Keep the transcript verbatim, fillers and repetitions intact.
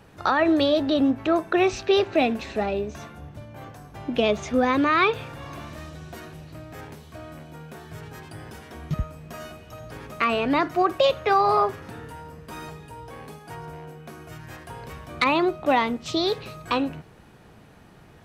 or made into crispy French fries. Guess who am I? I am a potato. I am crunchy and